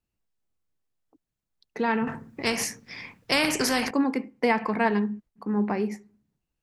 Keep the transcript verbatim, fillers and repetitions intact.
Claro, es, es, o sea, es como que te acorralan como país.